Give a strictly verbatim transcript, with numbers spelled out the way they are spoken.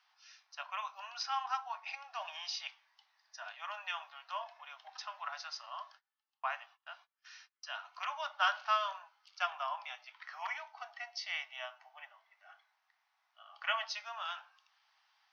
자, 그리고 음성하고 행동 인식, 자, 이런 내용들도 우리가 꼭 참고를 하셔서 봐야 됩니다. 자, 그리고 난 다음 장 나오면 이제 교육 콘텐츠에 대한 부분이 나옵니다. 어, 그러면 지금은